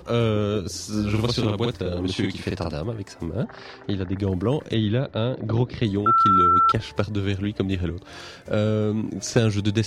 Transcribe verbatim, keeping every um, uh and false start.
Euh, je vois sur la boîte un monsieur qui fait tardam avec sa main. Il a des gants blancs et il a un gros crayon qu'il cache par devers lui, comme dirait l'autre. Euh, c'est un jeu de dessin.